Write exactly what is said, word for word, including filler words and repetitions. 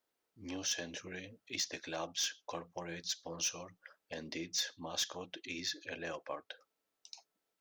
New Century is the club's corporate sponsor and its mascot is a leopard.